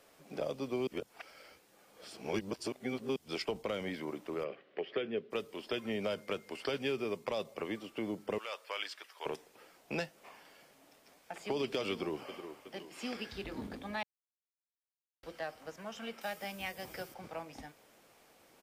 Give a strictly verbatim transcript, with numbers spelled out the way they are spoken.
Няма да дадат. Защо правим избори тогава? Последния, предпоследния и най-предпоследния да, да правят правителство и да управляват. Това ли искат хората? Не. Какво да кажа друго? Силви Кирилов, като най-депутат, възможно ли това да е някакъв компромис?